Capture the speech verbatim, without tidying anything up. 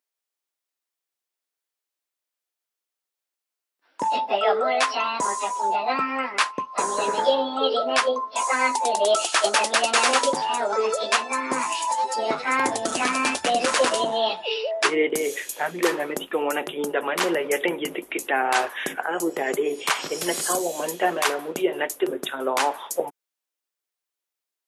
택배로 물 잘못해 풍겨라 밤이라는 일이 내지켜봐 그래 괜찮으려면 내지 채워지잖아 지치러 하루가 때를 Dede, Tamil na meti ko wana kinda manila yatan yedikita Abu Dade, enna kawo manda mala mudiya nattu vachalo